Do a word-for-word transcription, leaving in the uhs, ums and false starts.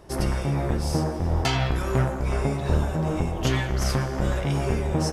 Tears, no weed, honey drips from my ears.